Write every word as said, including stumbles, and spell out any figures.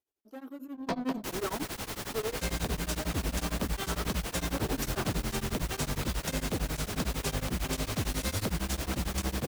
d'un revenu médian